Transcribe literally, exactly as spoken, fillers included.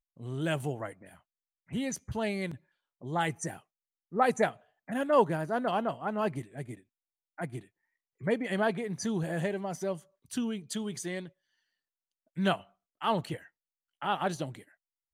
level right now. He is playing lights out. Lights out. And I know, guys, I know, I know, I know, I get it. I get it. I get it. Maybe, am I getting too ahead of myself two, week, two weeks in? No, I don't care. I, I just don't care.